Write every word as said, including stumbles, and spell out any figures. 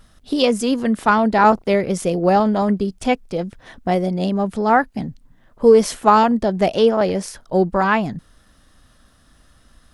He has even found out there is a well-known detective by the name of Larkin, who is fond of the alias O'Brien.